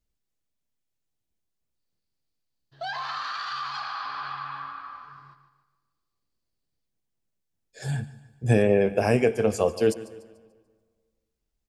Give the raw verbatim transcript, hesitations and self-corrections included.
네. 나이가 들어서 어쩔 수